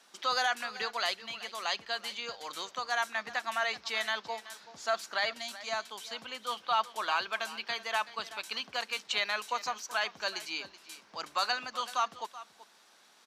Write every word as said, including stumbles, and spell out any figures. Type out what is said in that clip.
दोस्तों अगर आपने वीडियो को लाइक नहीं किया तो लाइक कर दीजिए, और दोस्तों अगर आपने अभी तक हमारे इस चैनल को सब्सक्राइब नहीं किया तो सिंपली दोस्तों आपको लाल बटन दिखाई दे रहा है, आपको इस पर क्लिक करके चैनल को सब्सक्राइब कर लीजिए, और बगल में दोस्तों आपको